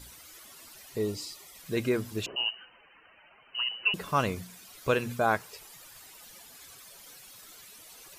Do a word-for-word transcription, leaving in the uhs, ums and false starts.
is they give the honey, but in fact